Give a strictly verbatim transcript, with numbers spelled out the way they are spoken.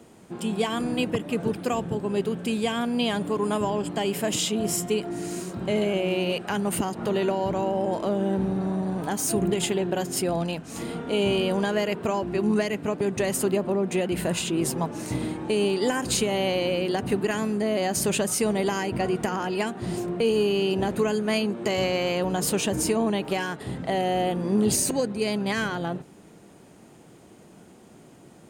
Tutti gli anni, perché purtroppo come tutti gli anni ancora una volta i fascisti eh, hanno fatto le loro ehm, assurde celebrazioni, e una vera e propria, un vero e proprio gesto di apologia di fascismo. E l'Arci è la più grande associazione laica d'Italia e naturalmente è un'associazione che ha eh, nel suo D N A la